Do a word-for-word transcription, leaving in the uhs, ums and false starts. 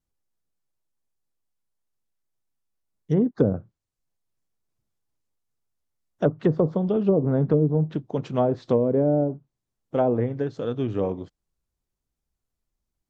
Eita, é porque só são dois jogos, né? Então eles vão tipo, continuar a história para além da história dos jogos.